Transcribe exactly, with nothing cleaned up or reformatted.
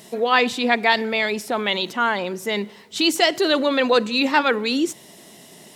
why she had gotten married so many times. And she said to the woman, well, do you have a reason?